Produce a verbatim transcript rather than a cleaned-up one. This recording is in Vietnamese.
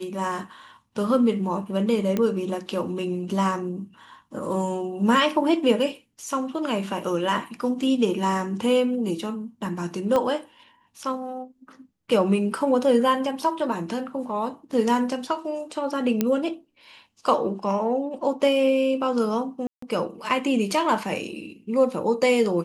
vì là tớ hơi mệt mỏi cái vấn đề đấy, bởi vì là kiểu mình làm ờ, mãi không hết việc ấy, xong suốt ngày phải ở lại công ty để làm thêm để cho đảm bảo tiến độ ấy, xong kiểu mình không có thời gian chăm sóc cho bản thân, không có thời gian chăm sóc cho gia đình luôn ấy. Cậu có ô tê bao giờ không? Kiểu i tê thì chắc là phải luôn phải ô tê rồi.